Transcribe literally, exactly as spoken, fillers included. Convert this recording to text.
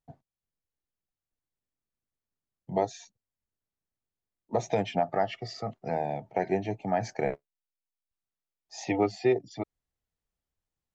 Bas- bastante. Na prática, para grande é que mais cresce. Se você, se